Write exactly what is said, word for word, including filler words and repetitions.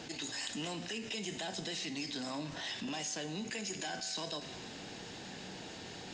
Não tem candidato definido, não, mas sai um candidato só da